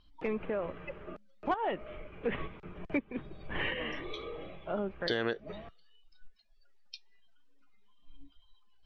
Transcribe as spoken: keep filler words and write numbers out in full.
Fucking kill. What? Oh, great. Damn it.